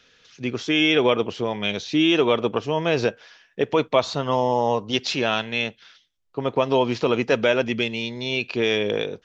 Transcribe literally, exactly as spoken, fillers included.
Dico sì, lo guardo il prossimo mese, sì, lo guardo il prossimo mese, e poi passano dieci anni, come quando ho visto La vita è bella di Benigni, che